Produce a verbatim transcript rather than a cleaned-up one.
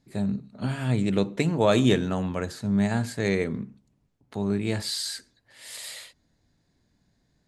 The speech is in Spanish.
Ay, lo tengo ahí el nombre, se me hace, podrías,